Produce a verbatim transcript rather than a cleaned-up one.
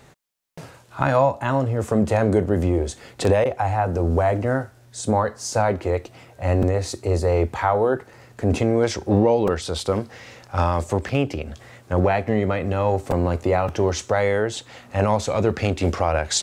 Hi all, Alan here from Damn Good Reviews. Today I have the Wagner Smart Sidekick, and this is a powered continuous roller system uh, for painting. Now Wagner you might know from like the outdoor sprayers and also other painting products.